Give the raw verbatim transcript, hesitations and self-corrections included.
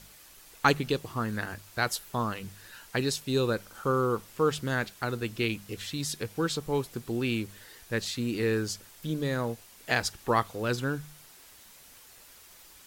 I could get behind that. That's fine. I just feel that her first match out of the gate, if she's, if we're supposed to believe that she is female-esque Brock Lesnar,